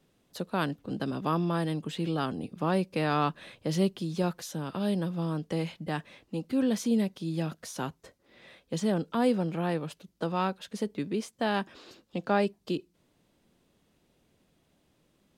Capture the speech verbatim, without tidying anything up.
Katsokaa nyt, kun tämä vammainen, kun sillä on niin vaikeaa ja sekin jaksaa aina vaan tehdä, niin kyllä sinäkin jaksat. Ja se on aivan raivostuttavaa, koska se typistää ne kaikki